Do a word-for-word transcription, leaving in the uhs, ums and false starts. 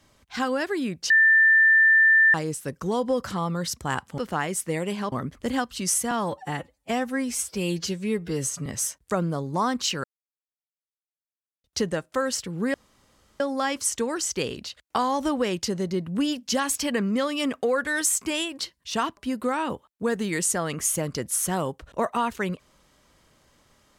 However you ch- is the global commerce platform Shopify is there to help that helps you sell at every stage of your business, from the launch your to the first real life store stage, all the way to the did we just hit a million orders stage. Shop you grow. Whether you're selling scented soap or offering